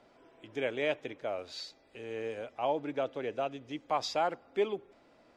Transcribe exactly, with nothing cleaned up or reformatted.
hidrelétricas, é, a obrigatoriedade de passar pelo